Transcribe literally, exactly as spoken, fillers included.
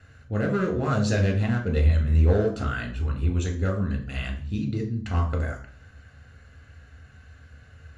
Whatever it was that had happened to him in the old times when he was a government man, he didn't talk about.